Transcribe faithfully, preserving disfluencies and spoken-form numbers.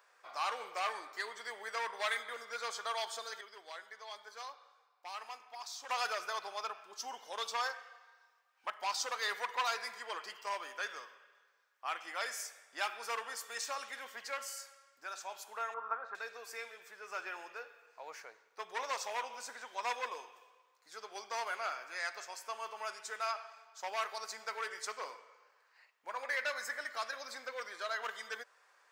দারুণ দারুণ। কেউ যদি উইদাউট ওয়ারেন্টিও নিতে চাও সেটার অপশন আছে, কেউ যদি ওয়ারেন্টিতেও আনতে চাও পার মান্থ পাঁচশো টাকা চার্জ। দেখো তোমাদের প্রচুর খরচ হয়, বাট পাঁচশো টাকা এফোর্ড করা আই থিঙ্ক কি বলো ঠিক তো হবেই, তাই তো? আর কি গাইস, ইয়াকুজা রুবি স্পেশাল কিছু ফিচার্স যেটা সব স্কুটারের মধ্যে থাকে সেটাই তো সেম ফিচার্স আছে এর মধ্যে অবশ্যই। তো বলো দাও সবার উদ্দেশ্যে কিছু কথা বলো, কিছু তো বলতে হবে না যে এত সস্তা মধ্যে তোমরা দিচ্ছ, এটা সবার কথা চিন্তা করে দিচ্ছ তো? মোটামুটি এটা বেসিক্যালি কাদের কথা চিন্তা করে দিচ্ছ? যারা একবার কিনতে